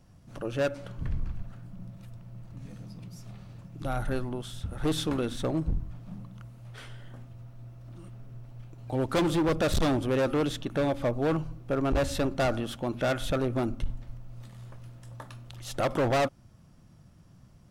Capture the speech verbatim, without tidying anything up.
Projeto da resolução. Colocamos em votação. Os vereadores que estão a favor permanecem sentados e os contrários se levantem. Está aprovado.